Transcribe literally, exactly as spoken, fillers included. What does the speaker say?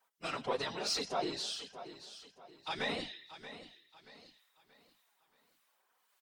Nós não podemos aceitar isso. Amém? Amém?